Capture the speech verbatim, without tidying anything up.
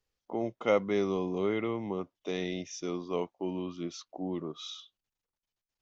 Com cabelo loiro mantém seus óculos escuros.